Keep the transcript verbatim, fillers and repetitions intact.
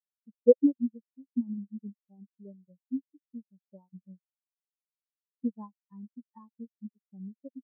Ich widme dieses Buch meinem lieben Freund Liam, der fünfzig Bücher sterben will. Sie war einzigartig und ich vermisse die